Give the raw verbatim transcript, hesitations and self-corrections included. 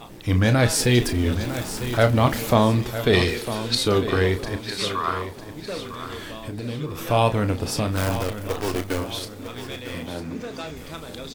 Amen, I say to you, I have not found faith so great in Israel. In the name of the Father, and of the Son, and of the Holy Ghost. Amen.